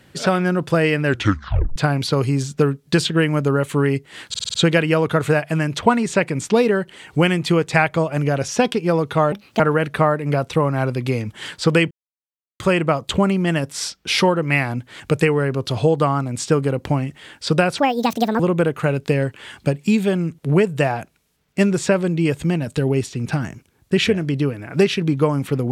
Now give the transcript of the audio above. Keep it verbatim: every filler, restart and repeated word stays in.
He's telling them to play in their t- time, so he's they're disagreeing with the referee. So he got a yellow card for that. And then twenty seconds later, went into a tackle and got a second yellow card, got a red card, and got thrown out of the game. So they played about twenty minutes short of man, but they were able to hold on and still get a point. So that's where you have to give them a little bit of credit there. But even with that, in the seventieth minute, they're wasting time. They shouldn't yeah. be doing that. They should be going for the win.